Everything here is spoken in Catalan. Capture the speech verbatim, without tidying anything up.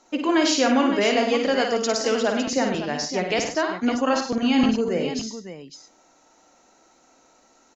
Ell coneixia molt bé la lletra de tots els seus amics i amigues, i aquesta no corresponia a ningú d'ells.